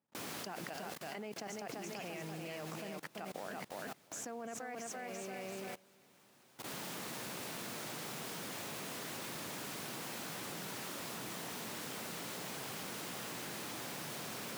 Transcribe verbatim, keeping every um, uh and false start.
N H S dot U K and Mayo Clinic dot org. So whenever I say